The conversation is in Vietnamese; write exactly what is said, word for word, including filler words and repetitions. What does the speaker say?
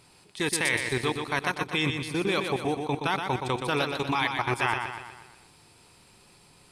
chia sẻ sử dụng khai thác thông tin, dữ liệu phục vụ công tác phòng chống gian lận thương mại và hàng giả.